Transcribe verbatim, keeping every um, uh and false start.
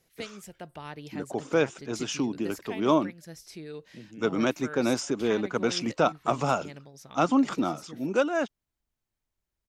לכופף איזשהו דירקטוריון, ובאמת להיכנס ולקבל שליטה. אבל, אז הוא נכנס, הוא מגלה